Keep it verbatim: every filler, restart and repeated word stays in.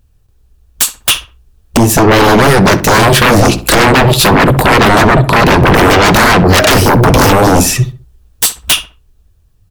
Izooba nirireebeka y'enshozi kandi ebicu birikwera n'ebirikwiragura nibirabwa ahaiguru y'amaizi.